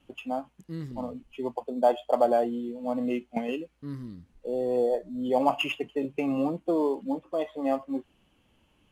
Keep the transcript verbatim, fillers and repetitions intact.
né? Uhum. Quando eu tive a oportunidade de trabalhar aí um ano e meio com ele. Uhum. É, e é um artista que ele tem muito, muito conhecimento